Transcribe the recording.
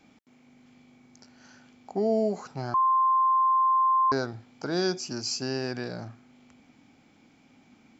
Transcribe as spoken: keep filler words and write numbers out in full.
кухня третья серия